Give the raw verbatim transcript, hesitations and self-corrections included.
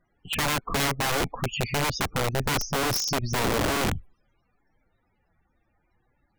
چرا کار برای کوچیکی و سفارش دسته سیب زمینی